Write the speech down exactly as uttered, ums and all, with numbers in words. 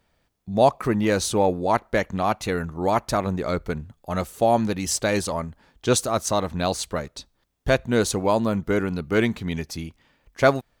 Mark Grenier saw a white-backed night heron right out in the open on a farm that he stays on just outside of Nelspruit. Pat Nurse, a well-known birder in the birding community, travelled